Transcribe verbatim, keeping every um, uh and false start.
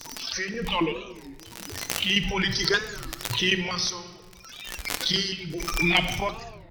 fii ñu toll kii politique kii maçon kii napp